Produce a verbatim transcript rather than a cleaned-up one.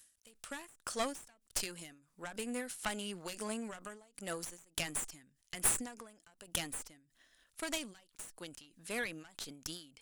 They pressed close up to him, rubbing their funny, wiggling rubber-like noses against him, and snuggling up against him, for they liked Squinty very much indeed.